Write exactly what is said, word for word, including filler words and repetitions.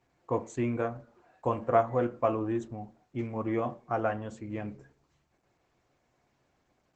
Koxinga contrajo el paludismo y murió al año siguiente.